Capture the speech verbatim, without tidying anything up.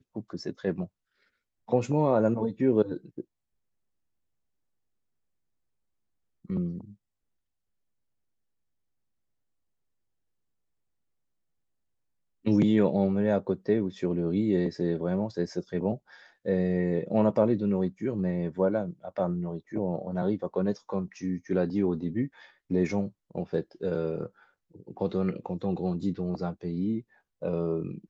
Je trouve que c'est très bon. Franchement, la nourriture, euh, hmm, oui, on met à côté ou sur le riz et c'est vraiment, c'est c'est très bon. Et on a parlé de nourriture, mais voilà, à part la nourriture, on, on arrive à connaître, comme tu, tu l'as dit au début, les gens, en fait. Euh, quand on, quand on grandit dans un pays, euh,